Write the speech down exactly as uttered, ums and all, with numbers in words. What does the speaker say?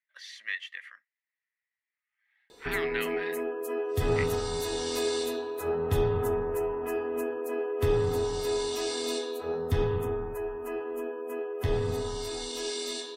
a smidge different. I don't know, man.